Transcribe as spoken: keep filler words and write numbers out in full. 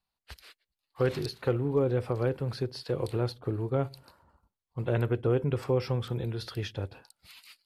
Heute ist Kaluga der Verwaltungssitz der Oblast Kaluga und eine bedeutende Forschungs- und Industriestadt.